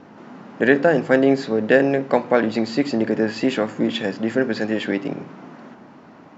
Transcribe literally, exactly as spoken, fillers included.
the data and findings were then compiled using six indicators each of which has different percentage weighting